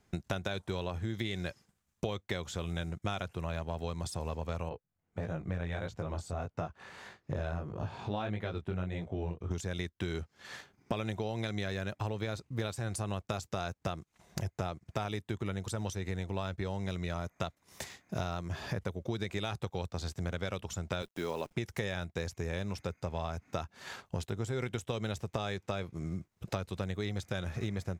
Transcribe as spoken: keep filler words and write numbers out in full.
Tämän täytyy olla hyvin poikkeuksellinen määrättyn ajan vaan voimassa oleva vero meidän, meidän järjestelmässä, että laajemmin käytettynä niin kuin, kyllä siihen liittyy paljon niin kuin ongelmia, ja haluan vielä, vielä sen sanoa tästä, että, että tähän liittyy kyllä niin kuin semmoisiakin niin kuin laajempia ongelmia, että, äm, että kun kuitenkin lähtökohtaisesti meidän verotuksen täytyy olla pitkäjänteistä ja ennustettavaa, että on sitten kyse yritystoiminnasta tai, tai, tai tuota, niin kuin ihmisten, ihmisten